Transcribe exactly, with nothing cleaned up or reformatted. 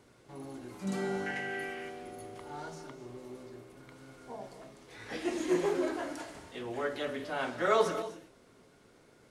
It will work every time. Girls, if